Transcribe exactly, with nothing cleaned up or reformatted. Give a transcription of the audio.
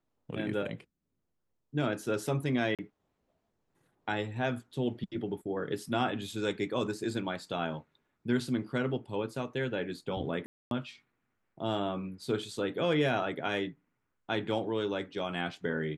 What and, do you think? Uh, no, it's uh, something I I have told people before. It's not just like, like, oh, this isn't my style. There's some incredible poets out there that I just don't like much. Um, so it's just like, oh yeah, like I I don't really like John Ashbery,